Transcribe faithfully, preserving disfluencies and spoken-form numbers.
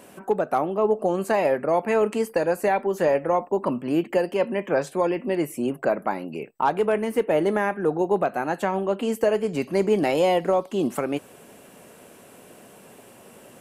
आपको बताऊंगा वो कौन सा एयर ड्रॉप है और किस तरह से आप उस एयर ड्रॉप को कंप्लीट करके अपने ट्रस्ट वॉलेट में रिसीव कर पाएंगे। आगे बढ़ने से पहले मैं आप लोगों को बताना चाहूंगा कि इस तरह के जितने भी नए एयर ड्रॉप की इन्फॉर्मेशन